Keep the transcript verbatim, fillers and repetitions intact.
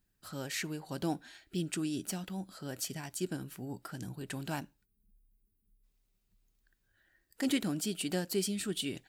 和示威活动，并注意交通和其他基本服务可能会中断。根据统计局的最新数据，